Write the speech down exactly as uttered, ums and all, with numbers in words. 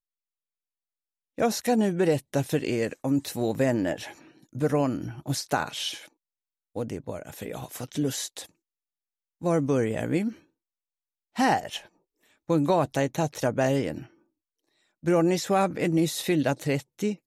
Jag ska nu berätta för er om två vänner, Bron och Stash. Och det är bara för jag har fått lust. Var börjar vi? Här, på en gata i Tatrabergen. Bronislav är nyss fyllda trettio